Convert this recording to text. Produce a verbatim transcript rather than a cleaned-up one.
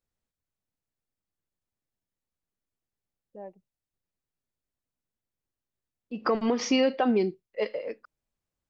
Claro. ¿Y cómo ha sido también? eh, eh,